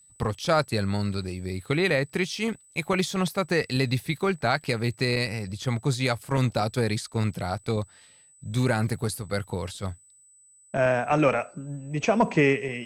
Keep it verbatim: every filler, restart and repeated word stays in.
approcciati al mondo dei veicoli elettrici e quali sono state le difficoltà che avete, diciamo così, affrontato e riscontrato durante questo percorso. Eh, allora, diciamo che